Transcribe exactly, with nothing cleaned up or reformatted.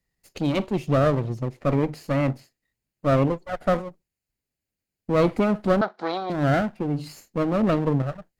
quinhentos dólares, aí ficaria oitocentos. E aí ele vai fazer. E aí tem um plano premium lá, que eles, eu não lembro nada.